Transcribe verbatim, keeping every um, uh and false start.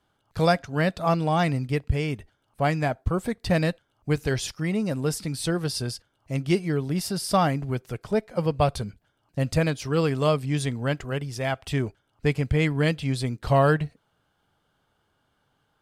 Collect rent online and get paid. Find that perfect tenant with their screening and listing services and get your leases signed with the click of a button. And tenants really love using RentReady's app too. They can pay rent using card,